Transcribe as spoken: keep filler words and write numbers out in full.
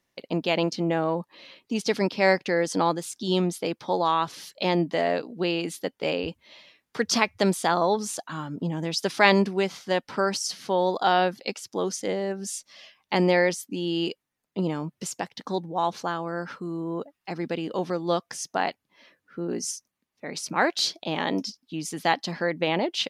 and getting to know these different characters and all the schemes they pull off and the ways that they protect themselves. Um, you know, there's the friend with the purse full of explosives, and there's the, you know, bespectacled wallflower who everybody overlooks, but who's very smart and uses that to her advantage.